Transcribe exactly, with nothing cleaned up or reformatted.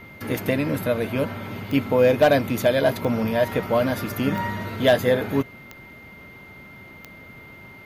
estén en nuestra región y poder garantizarle a las comunidades que puedan asistir y hacer